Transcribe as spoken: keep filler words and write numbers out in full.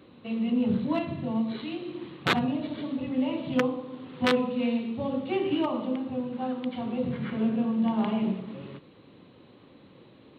de mi esfuerzo, ¿sí? Para mí eso es un privilegio, porque ¿por qué Dios? Yo me he preguntado muchas veces y se lo he preguntado a Él.